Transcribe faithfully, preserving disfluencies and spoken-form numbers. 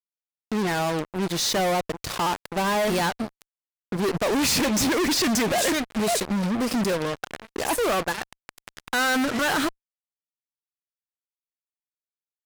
you know, we just show up and talk vibe. Yep. We, but we should do, we should do better. We should, we can do a little better. Yeah. A little bit. Um, but